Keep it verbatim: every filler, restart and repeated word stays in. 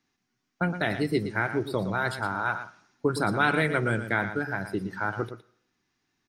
ตั้งแต่ที่สินค้าถูกส่งล่าช้า คุณสามารถเร่งดำเนินการเพื่อหาสินค้าทด